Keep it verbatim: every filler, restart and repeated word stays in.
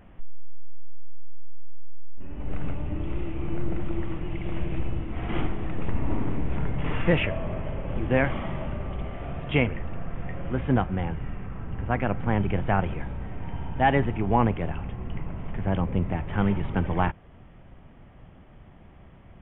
Fisher, you there? Jamie, listen up, man, because I got a plan to get us out of here. That is, if you want to get out, because I don't think that tunnel you spent the last...